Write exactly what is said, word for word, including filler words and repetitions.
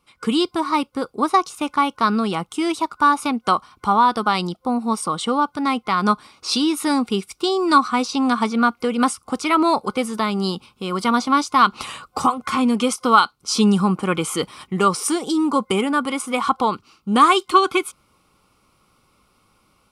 クリープハイプ尾崎世界観の野球 ひゃくパーセント パワードバイ日本放送ショーアップナイターのシーズンじゅうごの配信が始まっております。こちらもお手伝いに、えー、お邪魔しました。今回のゲストは新日本プロレスロスインゴベルナブレスでハポン内藤哲